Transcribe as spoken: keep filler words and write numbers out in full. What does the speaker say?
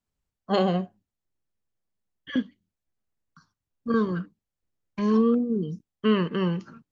어. 음. 음. 음음.